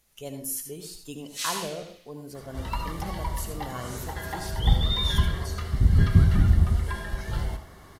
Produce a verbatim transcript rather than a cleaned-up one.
gänzlich gegen alle unseren internationalen Verpflichtungen.